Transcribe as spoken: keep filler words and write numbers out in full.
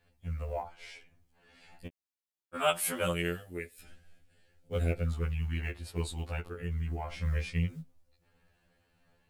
in the wash. If you're not familiar with what happens when you leave a disposable diaper in the washing machine,